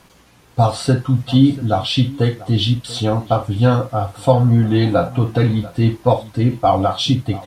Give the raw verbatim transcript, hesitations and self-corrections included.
Par cet outil, l'architecte égyptien parvient à formuler la totalité portée par l'architecture.